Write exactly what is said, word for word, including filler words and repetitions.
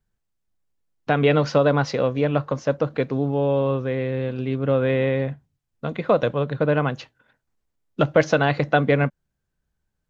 También usó demasiado bien los conceptos que tuvo del libro de Don Quijote, por Don Quijote de la Mancha. Los personajes también